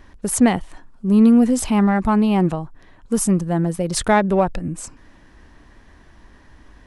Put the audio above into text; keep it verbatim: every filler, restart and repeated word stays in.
The smith, leaning with his hammer upon the anvil, listened to them as they described the weapons.